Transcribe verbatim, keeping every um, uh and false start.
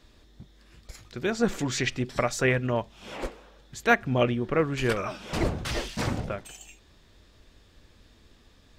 To ty zase flusíš, ty prase jedno. Jsi tak malý, opravdu, že jo? Tak.